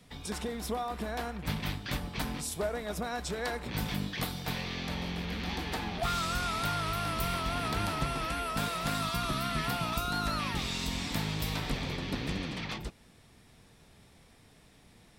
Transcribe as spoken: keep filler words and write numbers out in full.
Just keeps walking, sweating is magic.